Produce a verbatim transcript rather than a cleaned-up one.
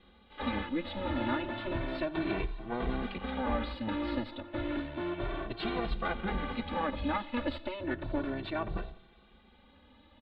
The original nineteen seventy-eight Roland guitar synth system. The G S five hundred guitar does not have a standard quarter inch output.